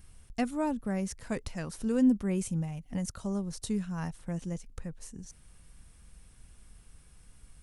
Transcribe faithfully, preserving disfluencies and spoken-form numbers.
Everard Grey's coattails flew in the breeze he made, and his collar was too high for athletic purposes.